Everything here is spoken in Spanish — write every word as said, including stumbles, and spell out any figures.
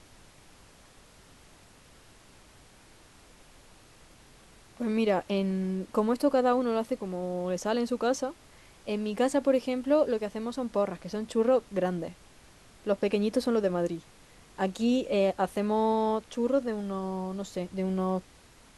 Pues mira, en, como esto cada uno lo hace como le sale en su casa, en mi casa, por ejemplo, lo que hacemos son porras, que son churros grandes. Los pequeñitos son los de Madrid. Aquí eh, hacemos churros de unos, no sé, de unos